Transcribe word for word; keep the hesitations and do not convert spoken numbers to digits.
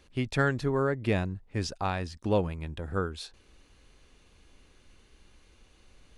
He turned to her again, his eyes glowing into hers.